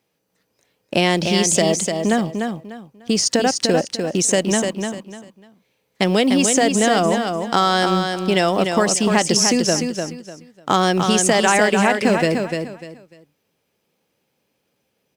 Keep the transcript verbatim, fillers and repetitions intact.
And he, and said, he said, no, no, no. He stood, he up, stood to up to it. He said, he no. Said, no. And when and he, when said, he no, said no, um, you know, of you know, course, of he, course had he had to sue them. them. Um, he um, said, he I already had COVID. COVID.